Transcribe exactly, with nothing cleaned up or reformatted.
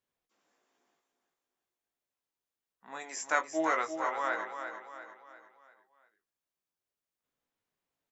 Мы не с тобой разговариваем.